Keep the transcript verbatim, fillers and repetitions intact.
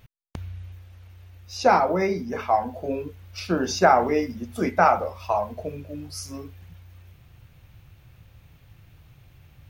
夏威夷航空是夏威夷最大的航空公司。